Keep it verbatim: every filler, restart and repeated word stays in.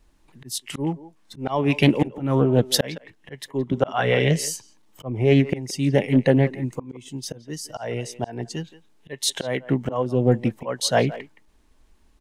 It is true. So now we can open our website. Let's go to the I I S. From here you can see the Internet Information Service I I S Manager. Let's try to browse our default site.